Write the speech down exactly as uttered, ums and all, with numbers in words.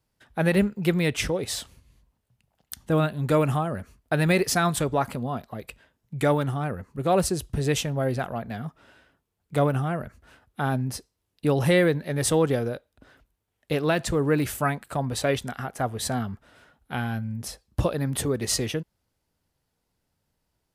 And they didn't give me a choice. They went, go and hire him. And they made it sound so black and white, like, go and hire him. Regardless of his position where he's at right now, go and hire him. And you'll hear in, in this audio that it led to a really frank conversation that I had to have with Sam and putting him to a decision.